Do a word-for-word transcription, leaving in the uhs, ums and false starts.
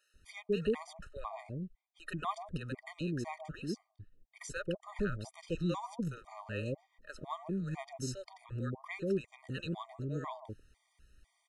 When Bill asked why, he could not give any exact reason, except perhaps that he loved the valet as one who had insulted him more gravely than anyone in the world.